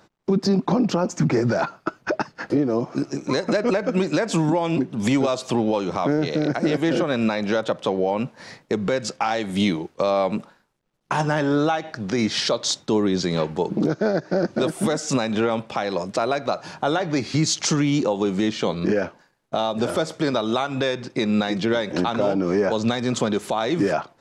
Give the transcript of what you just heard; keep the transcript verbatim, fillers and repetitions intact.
putting contracts together. You know, let, let, let me, let's run viewers through what you have here. Aviation in Nigeria, chapter one, a bird's eye view. Um, and I like the short stories in your book. The first Nigerian pilot. I like that. I like the history of aviation. Yeah. Um, the yeah. first plane that landed in Nigeria in, in Kano, Kano yeah. was nineteen twenty-five. Yeah.